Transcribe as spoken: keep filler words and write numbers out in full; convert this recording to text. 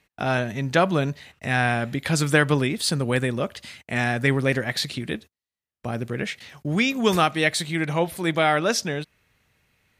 uh, in Dublin uh, because of their beliefs and the way they looked. Uh, they were later executed by the British. We will not be executed, hopefully, by our listeners.